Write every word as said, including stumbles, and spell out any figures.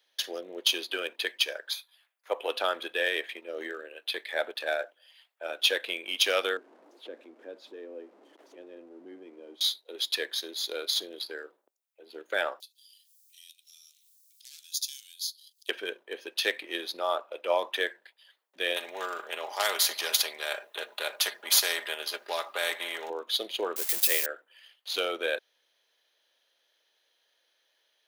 one, which is doing tick checks a couple of times a day. If you know you're in a tick habitat, uh, checking each other, checking pets daily, and then removing those those ticks as, uh, as soon as they're as they're found. And this too is if it, if the tick is not a dog tick, then we're in Ohio suggesting that, that that tick be saved in a Ziploc baggie or some sort of a container so that